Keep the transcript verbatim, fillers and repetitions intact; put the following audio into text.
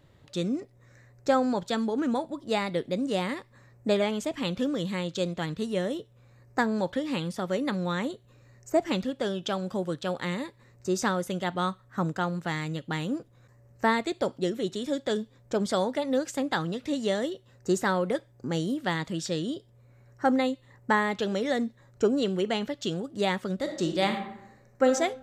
chín. Trong một trăm bốn mươi mốt quốc gia được đánh giá, Đài Loan xếp hạng thứ mười hai trên toàn thế giới, tăng một thứ hạng so với năm ngoái, xếp hạng thứ tư trong khu vực châu Á, chỉ sau Singapore, Hồng Kông và Nhật Bản, và tiếp tục giữ vị trí thứ tư trong số các nước sáng tạo nhất thế giới, chỉ sau Đức, Mỹ và Thụy Sĩ. Hôm nay, bà Trần Mỹ Linh, chủ nhiệm Ủy ban Phát triển Quốc gia phân tích chỉ ra, quan sát